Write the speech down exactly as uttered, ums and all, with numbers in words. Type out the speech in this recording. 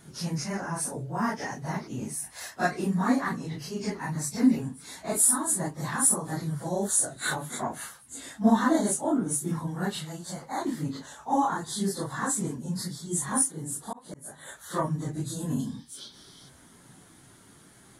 can tell us what that is. But in my uneducated understanding, it sounds like the hustle that involves trough-trough. Mohale has always been congratulated, envied, or accused of hustling into his husband's pockets from the beginning.